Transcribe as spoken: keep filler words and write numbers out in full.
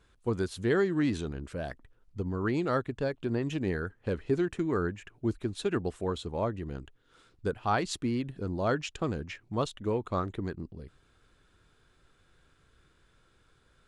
For this very reason, in fact, the marine architect and engineer have hitherto urged, with considerable force of argument, that high speed and large tonnage must go concomitantly.